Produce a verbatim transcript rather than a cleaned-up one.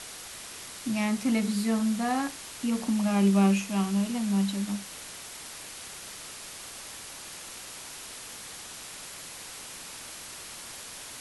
Yani televizyonda yokum galiba şu an, öyle mi acaba?